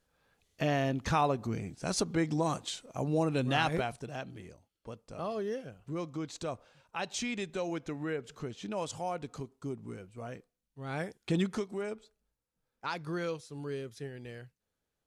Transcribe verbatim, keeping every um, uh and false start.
and collard greens. That's a big lunch. I wanted a nap right. after that meal. But uh, oh, yeah. Real good stuff. I cheated, though, with the ribs, Chris. You know it's hard to cook good ribs, right? Right. Can you cook ribs? I grill some ribs here and there.